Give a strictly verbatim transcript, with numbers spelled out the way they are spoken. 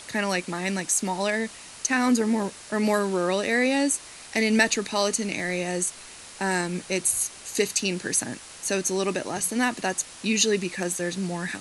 kind of like mine, like smaller towns or more or more rural areas, and in metropolitan areas um, it's fifteen percent. So it's a little bit less than that, but that's usually because there's more